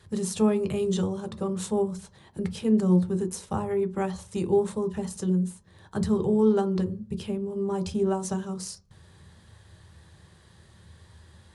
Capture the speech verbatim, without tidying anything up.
The destroying angel had gone forth and kindled with its fiery breath the awful pestilence, until all London became one mighty Lazar house.